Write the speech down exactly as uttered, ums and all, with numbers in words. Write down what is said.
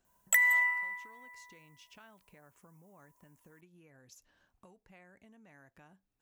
Cultural exchange childcare for more than thirty years. Au Pair in America,